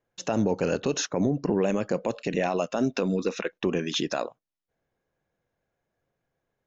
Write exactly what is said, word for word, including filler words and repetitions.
està en boca de tots com un problema que pot crear la tan temuda fractura digital.